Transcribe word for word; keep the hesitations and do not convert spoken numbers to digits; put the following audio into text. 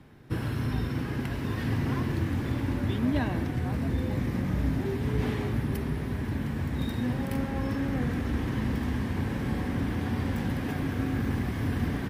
Vinya.